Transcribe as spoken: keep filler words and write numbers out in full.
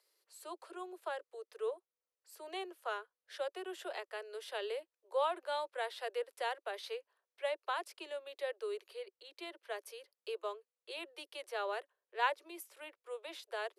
সুখরুংফার পুত্র সুনেনফা সতেরোশো একান্ন সালে গড়গাঁও প্রাসাদের চারপাশে প্রায় পাঁচ কিলোমিটার দৈর্ঘ্যের ইটের প্রাচীর এবং এর দিকে যাওয়ার রাজমিস্ত্রির প্রবেশদ্বার